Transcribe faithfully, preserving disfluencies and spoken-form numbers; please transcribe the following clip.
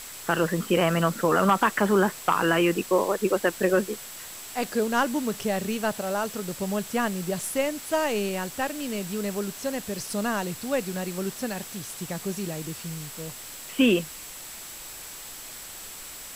farlo sentire meno solo, è una pacca sulla spalla, io dico, dico sempre così. Ecco, è un album che arriva tra l'altro dopo molti anni di assenza e al termine di un'evoluzione personale tua e di una rivoluzione artistica, così l'hai definito. Sì.